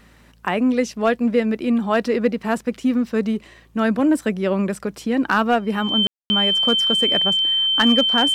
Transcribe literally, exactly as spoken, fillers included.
Eigentlich wollten wir mit Ihnen heute über die Perspektiven für die neue Bundesregierung diskutieren, aber wir haben unser Thema jetzt kurzfristig etwas angepasst.